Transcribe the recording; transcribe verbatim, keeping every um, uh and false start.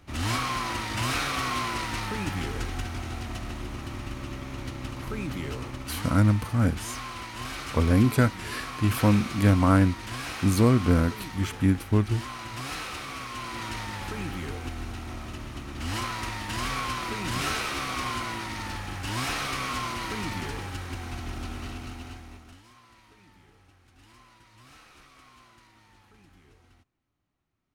Preview. Preview. Für einen Preis. Olenka, die von Germain Solberg gespielt wurde. Preview. Preview. Preview.